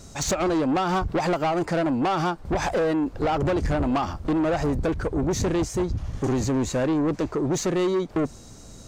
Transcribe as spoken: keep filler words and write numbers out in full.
wax soconaya maaha wax la qaadan karana maaha wax een la aqbali karana maaha in madaxdii dalka ugu sareysay ra'iisul wasaarihii wadanka ugu sareeyay